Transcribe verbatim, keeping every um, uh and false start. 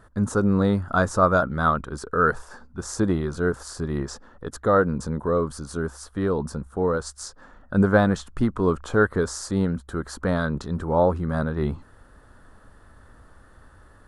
And suddenly I saw that mount as earth, the city as earth's cities, its gardens and groves as earth's fields and forests, and the vanished people of Turkis seemed to expand into all humanity.